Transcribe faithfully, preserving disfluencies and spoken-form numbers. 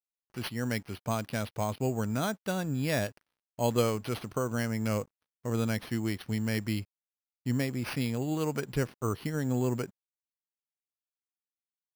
this year make this podcast possible. We're not done yet, although just a programming note, over the next few weeks, we may be, you may be seeing a little bit different, or hearing a little bit